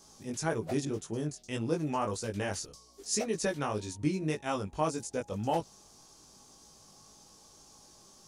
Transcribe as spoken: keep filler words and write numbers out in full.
entitled Digital Twins and Living Models at NASA. Senior technologist B. Nit Allen posits that the multi